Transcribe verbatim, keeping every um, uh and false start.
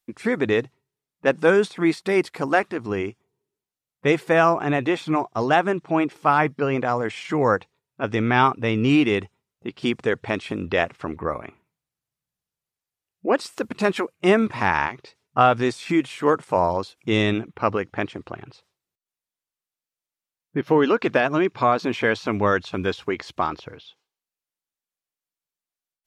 contributed that those three states collectively, they fell an additional eleven point five billion dollars short of the amount they needed to keep their pension debt from growing. What's the potential impact of these huge shortfalls in public pension plans? Before we look at that, let me pause and share some words from this week's sponsors.